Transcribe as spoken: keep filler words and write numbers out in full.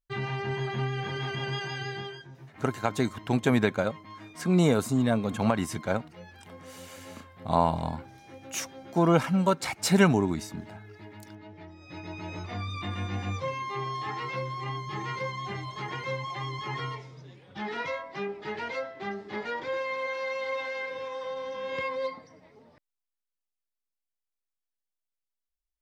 그렇게 갑자기 동점이 될까요? 승리의 여신이라는 건 정말 있을까요? 어, 축구를 한 것 자체를 모르고 있습니다.